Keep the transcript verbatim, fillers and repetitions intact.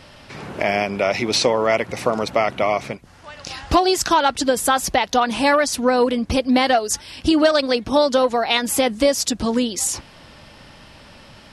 and uh, he was so erratic the farmers backed off. And police caught up to the suspect on Harris Road in Pitt Meadows. He willingly pulled over and said this to police.